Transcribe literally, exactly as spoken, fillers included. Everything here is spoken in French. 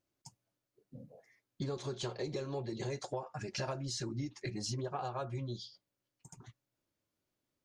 Il entretient également des liens étroits avec l'Arabie saoudite et les Émirats arabes unis.